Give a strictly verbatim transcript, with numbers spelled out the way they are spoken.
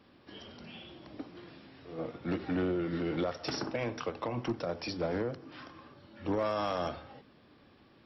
L'artiste peintre, comme tout artiste d'ailleurs, doit